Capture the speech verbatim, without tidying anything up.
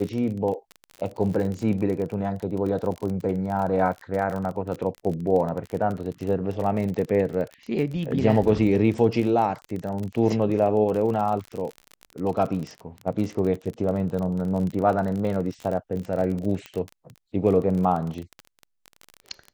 cibo, è comprensibile che tu neanche ti voglia troppo impegnare a creare una cosa troppo buona, perché tanto se ti serve solamente per, sì, eh, diciamo così, rifocillarti tra un turno di lavoro e un altro, lo capisco, capisco che effettivamente non, non ti vada nemmeno di stare a pensare al gusto di quello che mangi.